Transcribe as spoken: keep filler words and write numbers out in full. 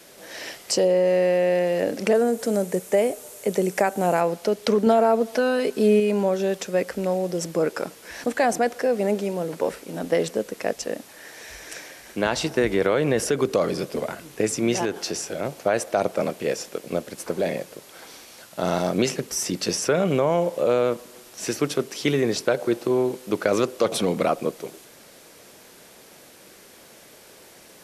че гледането на дете е деликатна работа, трудна работа и може човек много да сбърка. Но в крайна сметка винаги има любов и надежда, така че... Нашите герои не са готови за това. Те си мислят, да. че са. Това е старта на пиесата, на представлението. А, мислят си, че са, но а, се случват хиляди неща, които доказват точно обратното.